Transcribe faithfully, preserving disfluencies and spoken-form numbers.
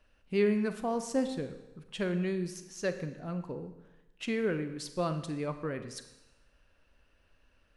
Hearing the falsetto of Chonu's second uncle cheerily respond to the operator's